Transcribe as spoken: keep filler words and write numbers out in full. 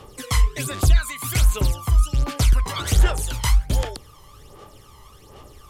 is a Jazzy Fizzle production.